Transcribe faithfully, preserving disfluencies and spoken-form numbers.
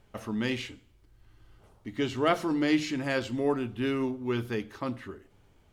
Reformation. Because Reformation has more to do with a country.